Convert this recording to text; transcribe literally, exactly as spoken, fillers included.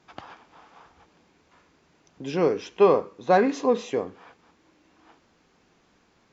джой что зависло все